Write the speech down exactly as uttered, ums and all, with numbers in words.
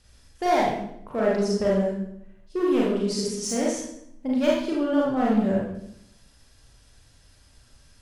"There," cried Isabella, "you hear what your sister says, and yet you will not mind her."